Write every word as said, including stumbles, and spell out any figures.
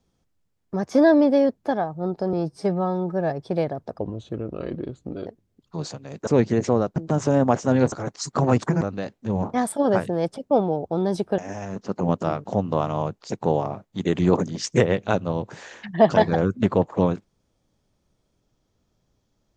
街並みで言ったら本当に一番ぐらい綺麗だったかもしれないですね。そうですよね。すごい綺麗そうだったんですよね。街並みがですから、そこも行きたかったんで。でも、いや、そうではい。すね。チェコも同じくらい。えー、ちょっとまた、うん。今度あの、チェコは入れるようにして、あの、海外旅行プロ